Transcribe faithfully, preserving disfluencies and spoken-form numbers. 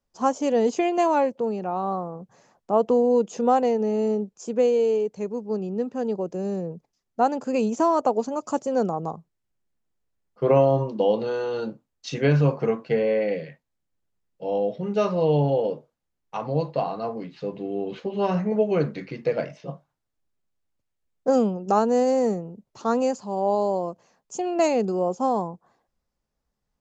사실은 실내 활동이랑 나도 주말에는 집에 대부분 있는 편이거든. 나는 그게 이상하다고 생각하지는 않아. 그럼 너는 집에서 그렇게 어, 혼자서 아무것도 안 하고 있어도 소소한 행복을 느낄 때가 있어? 응, 나는 방에서 침대에 누워서